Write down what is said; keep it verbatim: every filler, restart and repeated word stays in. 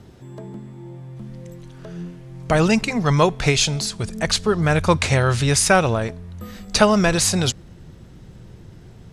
By linking remote patients with expert medical care via satellite, telemedicine is